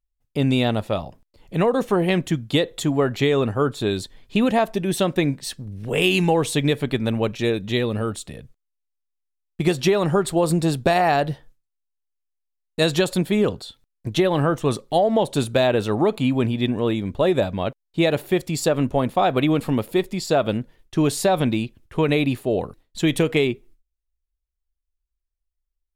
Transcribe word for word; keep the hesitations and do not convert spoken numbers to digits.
in the N F L. In order for him to get to where Jalen Hurts is, he would have to do something way more significant than what J- Jalen Hurts did. Because Jalen Hurts wasn't as bad as Justin Fields. Jalen Hurts was almost as bad as a rookie when he didn't really even play that much. He had a fifty-seven point five, but he went from a fifty-seven to a seventy to an eighty-four. So he took a